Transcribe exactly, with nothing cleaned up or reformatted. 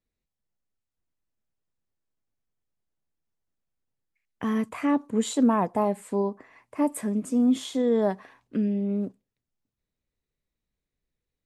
啊，他不是马尔代夫，他曾经是，嗯，